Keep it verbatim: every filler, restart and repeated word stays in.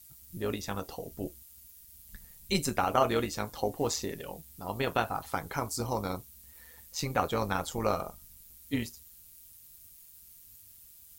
刘礼香的头部，一直打到刘礼香头破血流，然后没有办法反抗之后呢，星岛就拿出了御